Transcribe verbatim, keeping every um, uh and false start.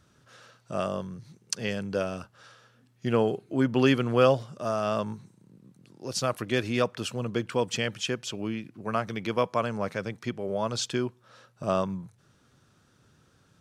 Um, and, uh, you know, we believe in Will. Um, let's not forget he helped us win a Big twelve championship, so we, we're not going to give up on him like I think people want us to. Um,